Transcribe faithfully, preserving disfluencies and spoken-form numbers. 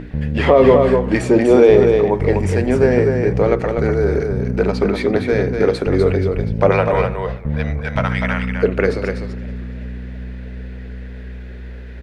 Yo hago diseño de, como que el diseño de, de toda la parte de, de las soluciones de, de los servidores para la nube, para migrar de empresas.